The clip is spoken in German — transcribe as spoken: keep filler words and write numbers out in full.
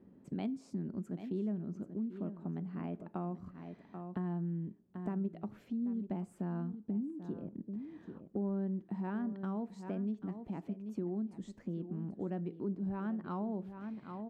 Menschen, unsere Fehler und unsere Unvollkommenheit auch ähm, damit auch viel besser umgehen und hören auf, ständig nach Perfektion zu streben oder und hören auf,